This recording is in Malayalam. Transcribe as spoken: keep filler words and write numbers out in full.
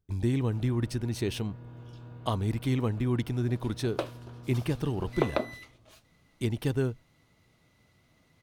ഇന്ത്യയിൽ വണ്ടി ഓടിച്ചതിന് ശേഷം അമേരിക്കയിൽ വണ്ടി ഓടിക്കുന്നതിനെക്കുറിച്ച് എനിക്കത്ര ഉറപ്പില്ല. എനിക്കത്